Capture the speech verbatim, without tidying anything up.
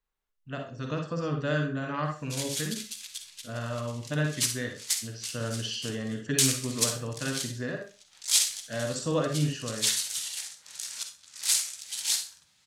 لا، ذا جاد فازر ده اللي انا عارفه ان هو فيلم آه وثلاث اجزاء. مش مش يعني الفيلم مش جزء واحد، هو ثلاث اجزاء. آه بس هو قديم شويه.